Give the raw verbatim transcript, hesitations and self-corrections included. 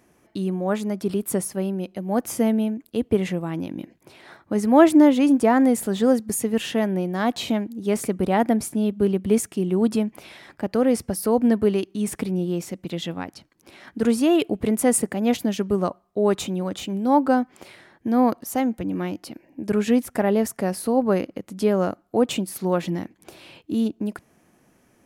и можно делиться своими эмоциями и переживаниями. Возможно, жизнь Дианы сложилась бы совершенно иначе, если бы рядом с ней были близкие люди, которые способны были искренне ей сопереживать. Друзей у принцессы, конечно же, было очень и очень много, но, сами понимаете, дружить с королевской особой – это дело очень сложное, и никто